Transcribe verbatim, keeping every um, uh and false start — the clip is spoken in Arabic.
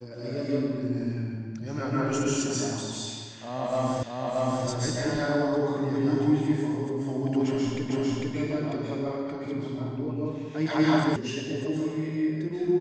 ايام ايام يعقوب السبع السبع. اه فساعتها هو كان يهودي فموتوش، عشان كده عشان كده بقى انت بقى كابتن في الموضوع. اي حد يقتلوه